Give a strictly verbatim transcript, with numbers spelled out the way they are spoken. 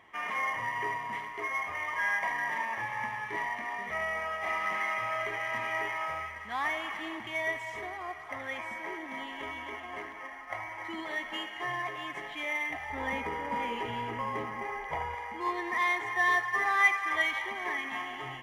Nightingale softly singing to a guitar is gently playing. Moon and stars brightly shining.